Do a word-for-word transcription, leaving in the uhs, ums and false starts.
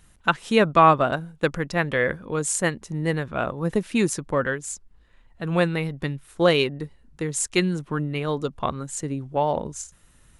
Achiababa, the pretender, was sent to Nineveh with a few supporters, and when they had been flayed, their skins were nailed upon the city walls.